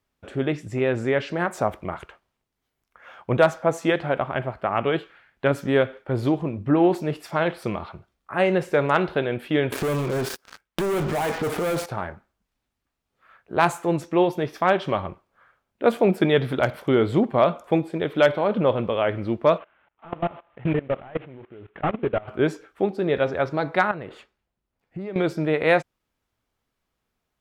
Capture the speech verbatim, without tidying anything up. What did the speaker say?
natürlich sehr, sehr schmerzhaft macht. Und das passiert halt auch einfach dadurch, dass wir versuchen, bloß nichts falsch zu machen. Eines der Mantren in vielen Firmen ist, do it right the first time. Lasst uns bloß nichts falsch machen. Das funktionierte vielleicht früher super, funktioniert vielleicht heute noch in Bereichen super, aber in den Bereichen, wofür es Scrum gedacht ist, funktioniert das erstmal gar nicht. Hier müssen wir erst